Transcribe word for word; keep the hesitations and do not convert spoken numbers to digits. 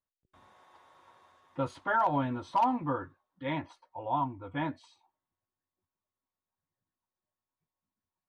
The sparrow and the songbird danced along the fence.